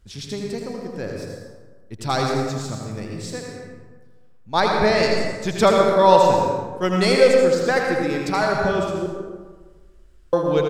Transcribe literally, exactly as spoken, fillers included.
Let's just take, take a look at this. It ties into something that you said. Mike Banks to Tucker Carlson. From NATO's perspective, the entire post-war would